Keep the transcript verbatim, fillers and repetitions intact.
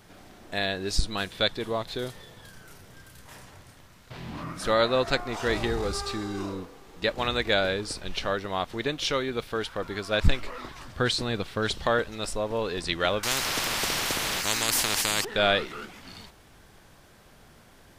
And this is my infected walkthrough. So our little technique right here was to get one of the guys and charge him off. We didn't show you the first part because I think, personally, the first part in this level is irrelevant. Almost in the fact that